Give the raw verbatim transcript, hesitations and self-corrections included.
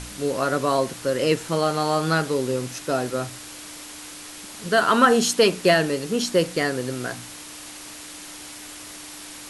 Bu araba aldıkları ev falan alanlar da oluyormuş galiba. Da ama hiç tek gelmedim. Hiç tek gelmedim ben.